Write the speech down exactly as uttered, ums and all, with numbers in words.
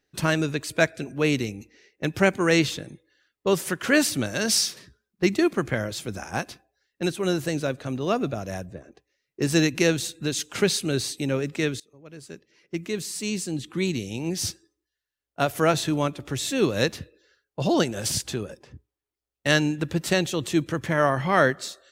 time of expectant waiting and preparation, both for Christmas, they do prepare us for that. And it's one of the things I've come to love about Advent, is that it gives this Christmas, you know, it gives, what is it? It gives season's greetings uh, for us who want to pursue it, a holiness to it, and the potential to prepare our hearts